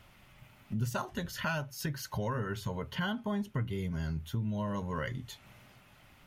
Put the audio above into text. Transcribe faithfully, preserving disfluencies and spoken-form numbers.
The Celtics had six scorers over ten points per game and two more over eight.